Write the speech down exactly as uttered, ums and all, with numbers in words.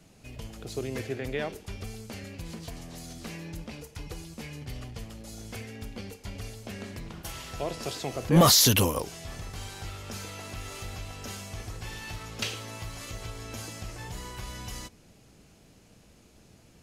कसूरी मेथी लेंगे आप, और सरसों का तेल, मस्टर्ड ऑयल,